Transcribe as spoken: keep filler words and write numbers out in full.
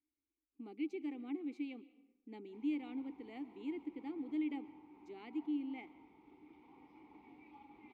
மகிழ்ச்சிகரமான விஷயம், நம்ம இந்திய ராணுவத்துல வீரத்துக்கு தான் முதலிடம், ஜாதிக்கு இல்ல.